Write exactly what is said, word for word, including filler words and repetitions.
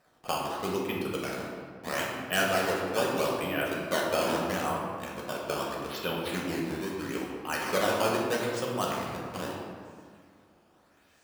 uh, to look into the matter. Right? As I was quite wealthy, as in fact I am now, and uh, the stones you gave me were real, I thought I might invest some money.